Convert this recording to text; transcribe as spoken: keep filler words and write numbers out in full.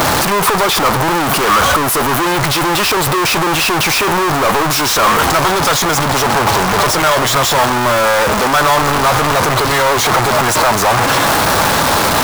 triumfować nad Górnikiem. Końcowy wynik dziewięćdziesiąt do siedemdziesięciu siedmiu dla Wałbrzysza. Na pewno tracimy zbyt dużo punktów, bo to, co miało być naszą e, domeną, na tym, na tym turnieju się kompletnie nie sprawdza.